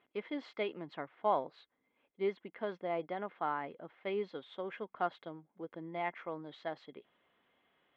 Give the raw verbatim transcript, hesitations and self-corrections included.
If his statements are false, it is because they identify a phase of social custom with a natural necessity.